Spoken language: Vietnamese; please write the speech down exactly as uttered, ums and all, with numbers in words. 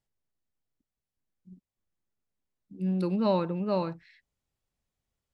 Ừ, đúng rồi, đúng rồi.